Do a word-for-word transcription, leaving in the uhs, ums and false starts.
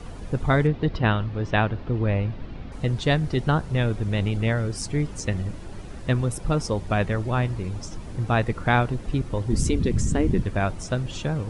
The part of the town was out of the way, and Jem did not know the many narrow streets in it, and was puzzled by their windings, and by the crowd of people who seemed excited about some show.